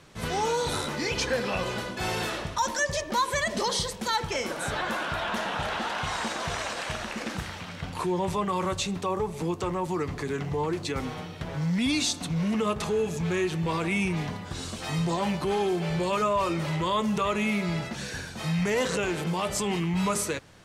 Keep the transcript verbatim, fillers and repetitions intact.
Ախ, ինչ եղավ։ Ականջիդ բազերը դոշս ծակեց։ Քո անվան առաջին տարով ոտանավոր եմ գրել, Մարի ջան։ Միշտ մունաթով մեր Մարին, մանգո, մարալ, մանդարին, մեղր, մածուն, մսեր։